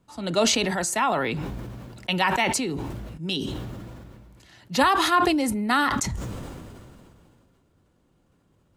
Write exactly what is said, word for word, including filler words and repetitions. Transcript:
So negotiated her salary and got that too. Me. Job hopping is not